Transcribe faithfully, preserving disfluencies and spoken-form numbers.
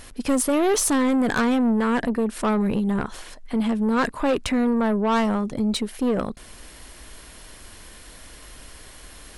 because they are a sign that I am not a good farmer enough, and have not quite turned my wild into field.